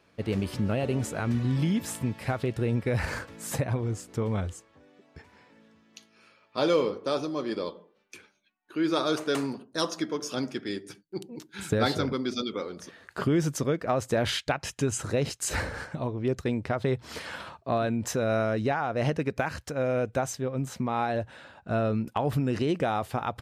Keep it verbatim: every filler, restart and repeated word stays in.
mit dem ich neuerdings am liebsten Kaffee trinke. Servus, Thomas. Hallo, da sind wir wieder. Grüße aus dem Erzgebirgsrandgebiet. Langsam kommt die Sonne bei uns. Grüße zurück aus der Stadt des Rechts. Auch wir trinken Kaffee. Und äh, ja, wer hätte gedacht, äh, dass wir uns mal ähm, auf eine Rega verabreden